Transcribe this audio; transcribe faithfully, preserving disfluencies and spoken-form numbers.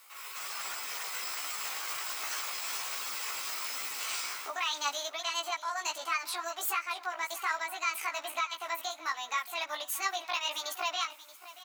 უკრაინა დიდი ბრიტანეთია პოლონეთი თანამშრომლობის სახალი ფორმატის თაობაზე განცხადებების გაკეთებას გეგმავენ. გავრცელებული ცნობით პრემიერ-მინისტრები